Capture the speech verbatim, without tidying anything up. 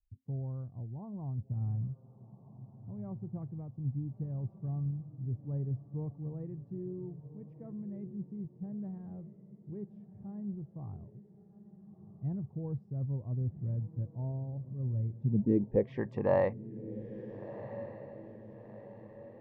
for a long, long time. And we also talked about some details from this latest book related to which government agencies tend to have which kinds of files. And of course, several other threads that all relate to the big picture today.